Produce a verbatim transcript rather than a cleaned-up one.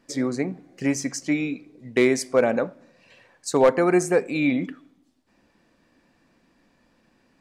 It's using three hundred sixty days per annum. So whatever is the yield,